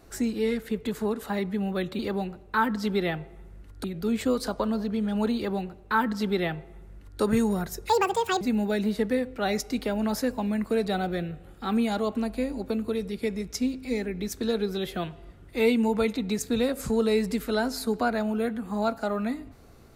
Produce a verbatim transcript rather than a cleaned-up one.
C A fifty four five B মোবাইলটি এবং আট জিবি র্যাম, দুইশো ছাপ্পান্ন জিবি মেমোরি এবং আট জিবি র্যাম। তো ভিউয়ার্স, ফাইভ জি মোবাইল হিসেবে প্রাইসটি কেমন আছে কমেন্ট করে জানাবেন। আমি আরও আপনাকে ওপেন করে দেখিয়ে দিচ্ছি এর ডিসপ্লে রেজুলেশন। এই মোবাইলটির display full HD plus super AMOLED হওয়ার কারণে